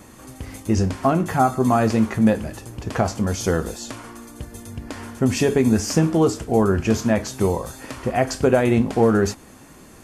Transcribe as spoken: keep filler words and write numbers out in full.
is an uncompromising commitment to customer service. From shipping the simplest order just next door to expediting orders